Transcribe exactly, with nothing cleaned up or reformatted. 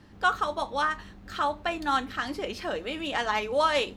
ก็เขาบอกว่าเขาไปนอนค้างเฉยๆไม่มีอะไรเว้ย